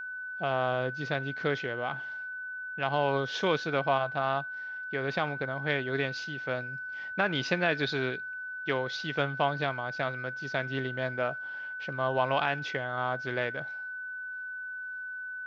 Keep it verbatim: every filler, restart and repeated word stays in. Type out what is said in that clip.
呃计算机科学吧。然后硕士的话，它有的项目可能会有点细分。那你现在就是有细分方向吗？像什么计算机里面的什么网络安全啊之类的？